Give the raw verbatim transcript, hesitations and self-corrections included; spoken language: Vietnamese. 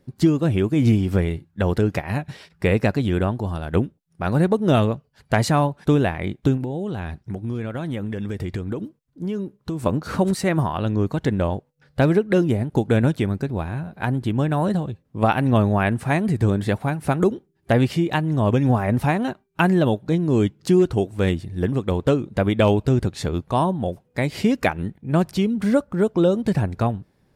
chưa có hiểu cái gì về đầu tư cả, kể cả cái dự đoán của họ là đúng. Bạn có thấy bất ngờ không? Tại sao tôi lại tuyên bố là một người nào đó nhận định về thị trường đúng, nhưng tôi vẫn không xem họ là người có trình độ? Tại vì rất đơn giản, cuộc đời nói chuyện bằng kết quả, anh chỉ mới nói thôi. Và anh ngồi ngoài anh phán thì thường anh sẽ phán phán đúng. Tại vì khi anh ngồi bên ngoài anh phán á, anh là một cái người chưa thuộc về lĩnh vực đầu tư. Tại vì đầu tư thực sự có một cái khía cạnh nó chiếm rất rất lớn tới thành công.